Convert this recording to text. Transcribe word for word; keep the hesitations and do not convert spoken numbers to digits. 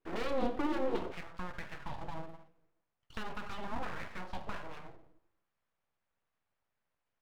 แม่นี้ก็ยังเหมือนทำตัวอาศัยเดิมเพียงแต่ไปรู้หว่าเขาคิดแบบนั้น